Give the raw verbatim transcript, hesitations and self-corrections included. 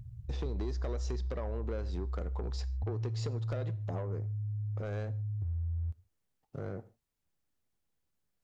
defender escala seis para um no Brasil, cara. Como que você... Pô, tem que ser muito cara de pau, velho. É. É.